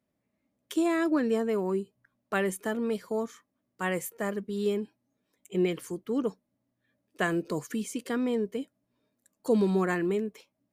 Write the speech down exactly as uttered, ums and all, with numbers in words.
¿Qué hago el día de hoy para estar mejor, para estar bien en el futuro, tanto físicamente como moralmente?